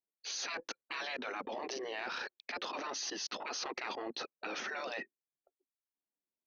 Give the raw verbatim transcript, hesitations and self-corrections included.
sept allée de la Brandinière, quatre-vingt-six, trois cent quarante à Fleuret